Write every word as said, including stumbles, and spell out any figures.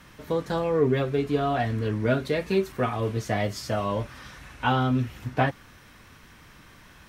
Photo, real video, and the real jackets from our website. So, um, but